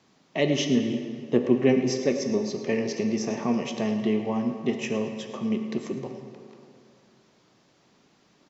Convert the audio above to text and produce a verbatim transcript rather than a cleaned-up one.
Additionally, the program is flexible so parents can decide how much time they want their child to commit to football.